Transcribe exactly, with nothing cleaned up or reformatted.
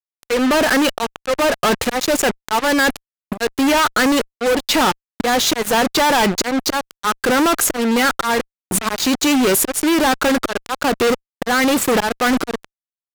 सप्टेंबर आणि ऑक्टोबर अठराशे सत्तावन्नात भतिया आणि ओरछा या शेजारच्या राज्यांच्या आक्रमक सैन्या आड झाशीची यशस्वी राखण करपा खातीर राणी फुडारपण करता.